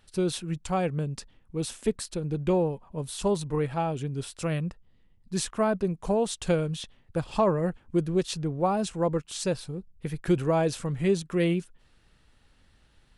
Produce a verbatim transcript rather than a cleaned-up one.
Arthur's retirement was fixed on the door of Salisbury House in the Strand, described in coarse terms the horror with which the wise Robert Cecil, if he could rise from his grave,